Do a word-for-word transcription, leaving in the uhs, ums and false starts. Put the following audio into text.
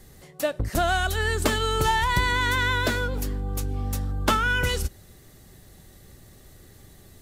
The colors of